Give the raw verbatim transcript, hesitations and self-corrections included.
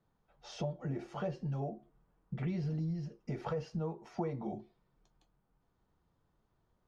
sont les Fresno Grizzlies et Fresno Fuego.